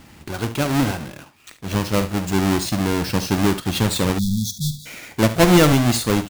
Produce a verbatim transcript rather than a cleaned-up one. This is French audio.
avec Karl Nehammer. Jean-Charles Ruzolo, aussi le chancelier autrichien sur la La première ministre